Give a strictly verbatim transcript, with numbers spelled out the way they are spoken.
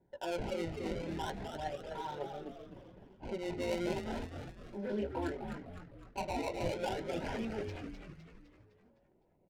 is much like, um, citizens really aren't about it, they pretty much